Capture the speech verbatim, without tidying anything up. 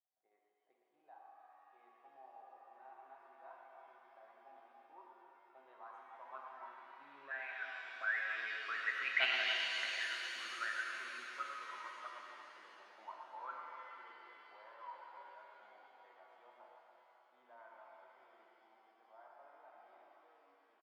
eh, Tequila, que es como una, una ciudad que está en como un tour, donde vas y tomas como tequila, y para que pues les encanta incluso la gente que listos que toman café, que le ponen como alcohol, y de que se puede o bebidas como de gaseosa, y la verdad es que como que se va para el ambiente y